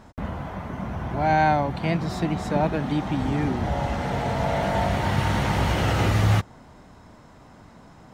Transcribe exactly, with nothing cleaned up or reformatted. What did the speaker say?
Wow, Kansas City Southern D P U.